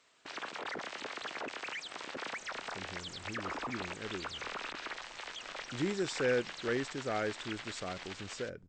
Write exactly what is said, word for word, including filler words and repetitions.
from him, and he was healing everyone. Jesus said, raised his eyes to his disciples and said,